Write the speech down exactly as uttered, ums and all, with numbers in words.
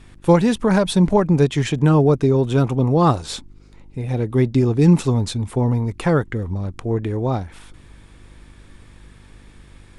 For it is perhaps important that you should know what the old gentleman was. He had a great deal of influence in forming the character of my poor dear wife.